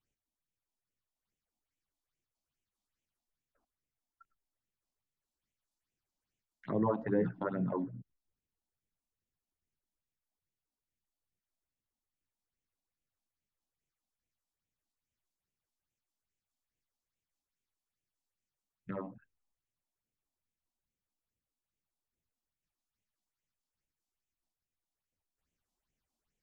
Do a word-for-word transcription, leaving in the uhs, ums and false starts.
أو الوقت ضيق فعلا أوي. آه.